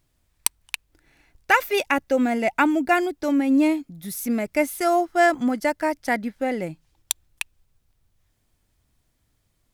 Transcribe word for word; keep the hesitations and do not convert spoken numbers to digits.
Tafi-Atome le Amuganu tome nye du si me kesewo ƒe modzakatsaɖiƒe le.